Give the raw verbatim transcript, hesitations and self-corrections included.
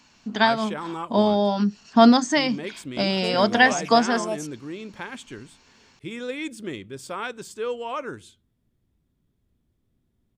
encontrado o, o no sé, eh, otras cosas. He leads me beside the still waters.